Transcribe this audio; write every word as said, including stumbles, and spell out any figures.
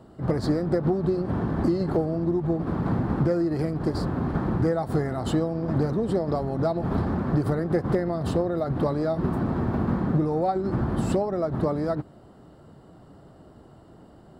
El presidente Putin y con un grupo de dirigentes de la Federación de Rusia, donde abordamos diferentes temas sobre la actualidad global, sobre la actualidad